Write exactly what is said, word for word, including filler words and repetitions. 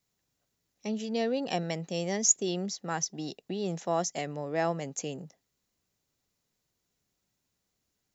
engineering and maintenance teams must be reinforced and morale maintained